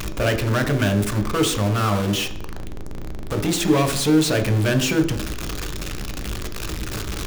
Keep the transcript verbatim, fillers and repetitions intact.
that I can recommend from personal knowledge. But these two officers, I can venture to